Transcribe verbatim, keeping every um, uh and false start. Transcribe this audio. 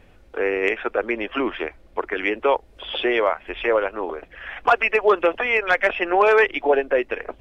eh, eso también influye, porque el viento lleva, se lleva las nubes. Mati, te cuento, estoy en la calle nueve y cuarenta y tres.